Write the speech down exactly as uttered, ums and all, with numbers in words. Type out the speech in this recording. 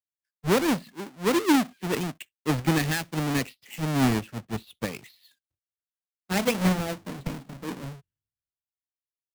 What is what do you think is going to happen in the next ten years with this space? I think my life's going to change completely.